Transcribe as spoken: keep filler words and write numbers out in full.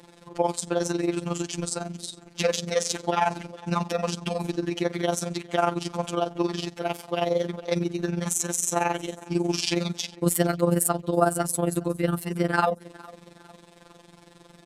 pontos brasileiros nos últimos anos. Diante deste quadro, não temos dúvida de que a criação de cargos de controladores de tráfego aéreo é medida necessária e urgente. O senador ressaltou as ações do governo federal